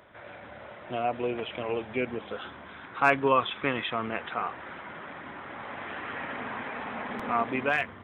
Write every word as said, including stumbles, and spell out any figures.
And I believe it's going to look good with the high gloss finish on that top. I'll be back.